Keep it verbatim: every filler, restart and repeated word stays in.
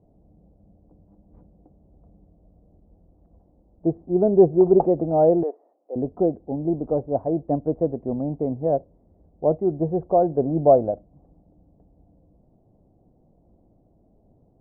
This, even this lubricating oil is a liquid only because of the high temperature that you maintain here. What you, this is called the reboiler.